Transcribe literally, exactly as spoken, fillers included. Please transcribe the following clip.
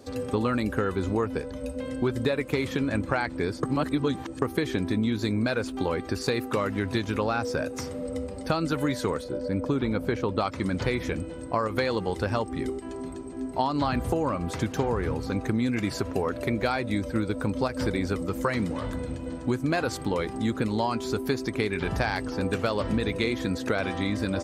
The learning curve is worth it. With dedication and practice, you must be proficient in using Metasploit to safeguard your digital assets. Tons of resources, including official documentation, are available to help you. Online forums, tutorials, and community support can guide you through the complexities of the framework. With Metasploit, you can launch sophisticated attacks and develop mitigation strategies in a